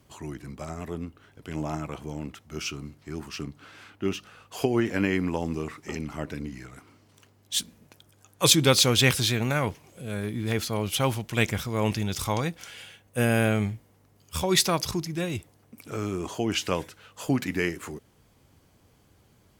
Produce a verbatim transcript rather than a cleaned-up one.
Groeit in Baren, heb in Laren gewoond, Bussum, Hilversum. Dus Gooi en Eemlander in hart en nieren. Als u dat zo zegt, dan zeggen nou, uh, u heeft al op zoveel plekken gewoond in het Gooi. Uh, Gooistad, goed idee? Uh, Gooistad, goed idee voor